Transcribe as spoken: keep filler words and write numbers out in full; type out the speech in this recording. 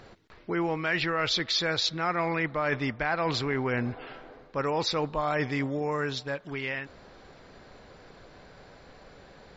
We will measure our success not only by the battles we win, but also by the wars that we end.